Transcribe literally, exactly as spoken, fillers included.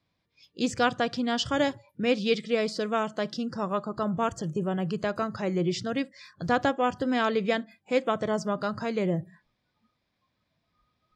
Իսկ արտաքին աշխարհը մեր երկրի այսօրվա արտաքին քաղաքական բարձր դիվանագիտական քայլերի շնորհիվ դատապարտում է Ալիևյան հետպատերազմական քայլերը,